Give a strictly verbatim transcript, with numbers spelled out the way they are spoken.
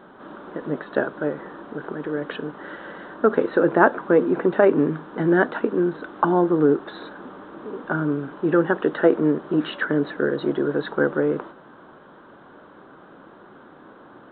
get mixed up by, with my direction. Okay, so at that point you can tighten, and that tightens all the loops. Um, you don't have to tighten each transfer as you do with a square braid.